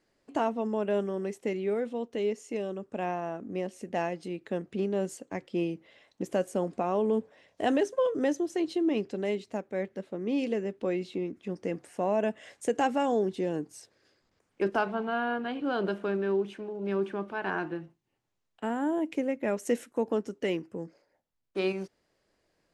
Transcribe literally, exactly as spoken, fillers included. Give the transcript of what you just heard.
Estava morando no exterior, voltei esse ano para minha cidade, Campinas, aqui no estado de São Paulo. É o mesmo, mesmo sentimento, né? De estar perto da família, depois de, de um tempo fora. Você estava onde antes? Eu tava na, na Irlanda, foi meu último, minha última parada. Ah, que legal. Você ficou quanto tempo? Fiquei